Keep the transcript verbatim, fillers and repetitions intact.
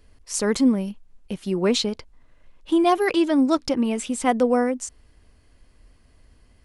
"Certainly, if you wish it." He never even looked at me as he said the words.